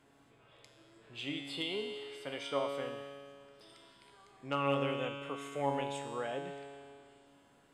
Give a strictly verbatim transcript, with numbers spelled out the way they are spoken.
G T finished off in none other than Performance Red.